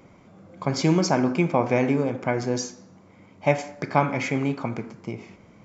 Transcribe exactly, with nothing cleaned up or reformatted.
consumers are looking for value and prices have become extremely competitive